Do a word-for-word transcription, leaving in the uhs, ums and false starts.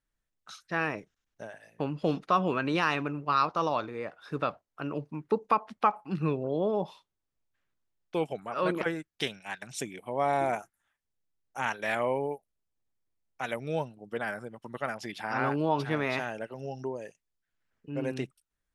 ใช่ใช่ผมผมตอนผมอ่านนิยายมันว้าวตลอดเลยอ่ะคือแบบมันปุ๊บปั๊บปุ๊บปั๊บโอ้โหตัวผมอะเอาเนี่ยไม่ค่อยเก่งอ่านหนังสือเพราะว่าอ่านแล้วอ่านแล้วง่วงผมเป็นอ่านหนังสือผมเป็นคนอ่านหนังสือช้าอ่านแล้วง่วงช้าใช่ไหมใช่แล้วก็ง่วงด้วยอืมก็เลยติด